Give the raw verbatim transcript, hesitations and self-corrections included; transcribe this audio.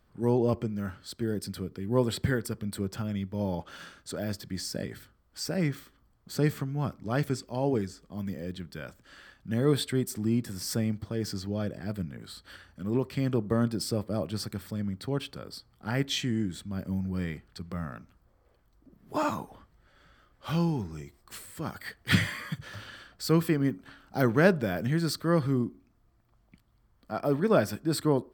roll up in their spirits into it. They roll their spirits up into a tiny ball so as to be safe. Safe? Safe from what? Life is always on the edge of death. Narrow streets lead to the same place as wide avenues, and a little candle burns itself out just like a flaming torch does. I choose my own way to burn. Whoa. Holy fuck. Sophie, I mean, I read that, and here's this girl who, I, I realized that this girl